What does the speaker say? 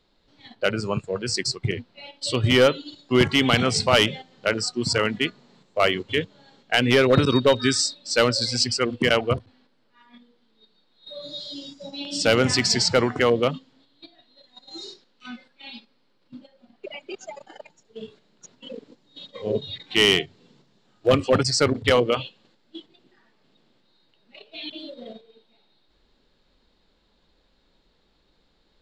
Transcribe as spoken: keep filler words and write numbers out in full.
that is one forty-six. Okay, so here two eighty minus five, that is two seventy-five. Okay, and here what is the root of this? seven sixty-six का root क्या होगा? seven sixty-six का root क्या होगा? Okay, one forty-six का root क्या होगा?